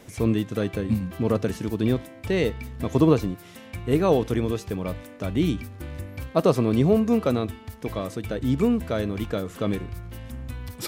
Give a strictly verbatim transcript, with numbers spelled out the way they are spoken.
遊んでいただいたり、うん、もらったりすることによって、まあ、子どもたちに笑顔を取り戻してもらったり、あとはその日本文化なんとかそういった異文化への理解を深める、